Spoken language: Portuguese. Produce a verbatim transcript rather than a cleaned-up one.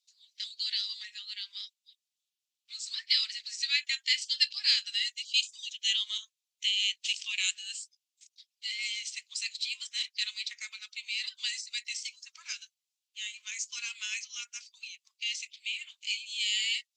É um dorama, mas é um dorama um dos melhores. Inclusive vai ter até segunda temporada, né? É difícil muito dorama ter temporadas é, ser consecutivas, né? Geralmente acaba na primeira, mas esse vai ter segunda temporada. E aí vai explorar mais o lado da família. Porque esse primeiro, ele é